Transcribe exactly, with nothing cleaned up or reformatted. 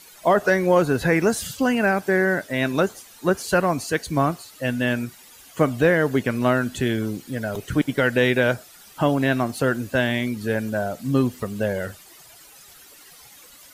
our thing was is, hey, let's fling it out there and let's let's set on six months, and then from there we can learn to, you know, tweak our data, hone in on certain things, and uh, move from there.